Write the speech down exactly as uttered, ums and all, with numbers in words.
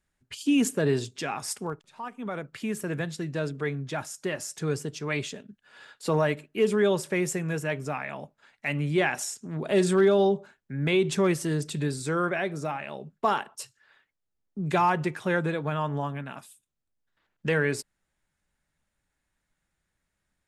peace that is just. We're talking about a peace that eventually does bring justice to a situation. So like Israel is facing this exile. And yes, Israel made choices to deserve exile, but God declared that it went on long enough. There is